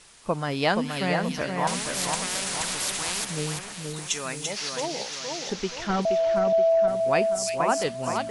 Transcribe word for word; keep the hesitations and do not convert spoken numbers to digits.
For my young for my friends young are me, me, join this goal to become, become, become white-spotted one.